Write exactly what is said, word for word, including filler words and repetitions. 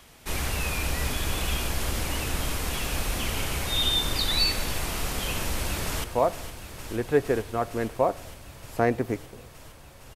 For literature, is not meant for scientific